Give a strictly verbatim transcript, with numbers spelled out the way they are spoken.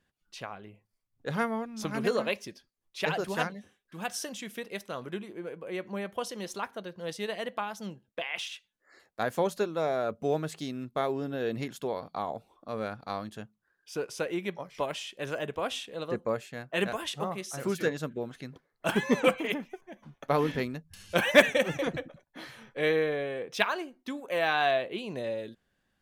Charlie. Hej Morten. Som du hedder rigtigt. Char- du, har, du har et sindssygt fedt efternavn. Vil du lige, må jeg prøve at se, om jeg slagter det, når jeg siger det? Er det bare sådan bash? Nej, forestil dig boremaskinen, bare uden en helt stor arv at være arving til. Så, så ikke Bosch. Bosch. Altså, er det Bosch, eller hvad? Det er Bosch, ja. Er det ja. Bosch? Okay, oh, fuldstændig som boremaskinen. Okay. Bare uden pengene. øh, Charlie, du er en af